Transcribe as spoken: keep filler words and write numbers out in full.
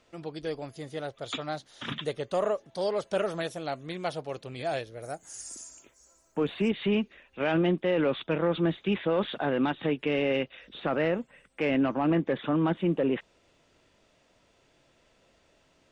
un poquito de conciencia a las personas de que to- todos los perros merecen las mismas oportunidades, ¿verdad? Pues sí, sí. Realmente los perros mestizos, además hay que saber que normalmente son más inteligentes.